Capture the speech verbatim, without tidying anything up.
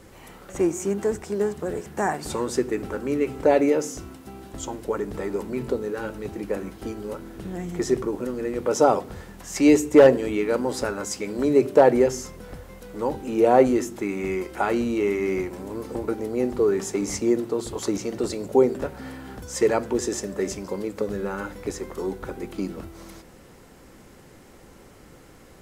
seiscientos kilos por hectárea. Son setenta mil hectáreas, son cuarenta y dos mil toneladas métricas de quinoa Ay. que se produjeron el año pasado. Si este año llegamos a las cien mil hectáreas, ¿no? y hay, este, hay eh, un, un rendimiento de seiscientos o seiscientos cincuenta, serán pues sesenta y cinco mil toneladas que se produzcan de quinoa.